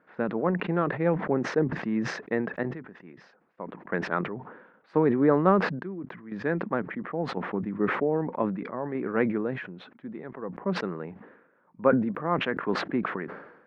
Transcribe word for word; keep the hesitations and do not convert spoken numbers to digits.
that one cannot help one's sympathies and antipathies, thought Prince Andrew, so it will not do to resent my proposal for the reform of the army regulations to the Emperor personally, but the project will speak for it.